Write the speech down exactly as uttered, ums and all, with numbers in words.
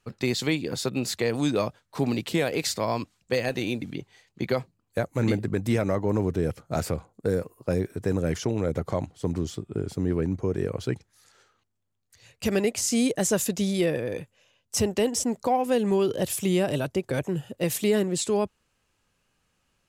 og D S V, og sådan skal ud og kommunikere ekstra om, hvad er det egentlig, vi, vi gør. Ja, men, men, men de har nok undervurderet, altså øh, re, den reaktion, der kom, som du øh, som I var inde på, det også, ikke? Kan man ikke sige, altså fordi øh, tendensen går vel mod, at flere, eller det gør den, at flere investorer